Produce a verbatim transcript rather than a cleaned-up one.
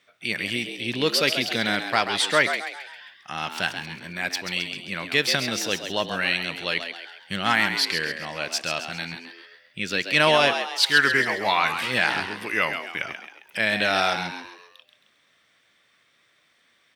you know, he, he looks like he's going to probably strike uh, Fenton. And that's when he, you know, gives him this, like, blubbering of, like, you know, I am scared and all that stuff. And then he's like, you know what? Scared of being alive. Yeah. You know, yeah. And, um...